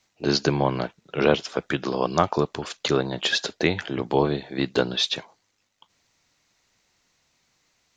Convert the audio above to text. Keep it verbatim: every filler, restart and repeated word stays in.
Дездемона - жертва підлого наклепу, втілення чистоти, любові, відданості